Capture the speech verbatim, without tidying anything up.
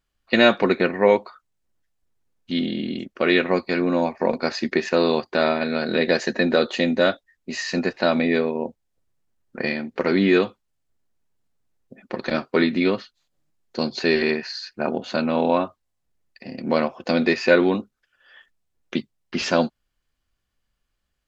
Que nada porque rock y por ahí rock y algunos rock así pesados está en la década de setenta ochenta y sesenta estaba medio eh, prohibido eh, por temas políticos. Entonces la bossa nova, eh, bueno, justamente ese álbum pi- pisaba un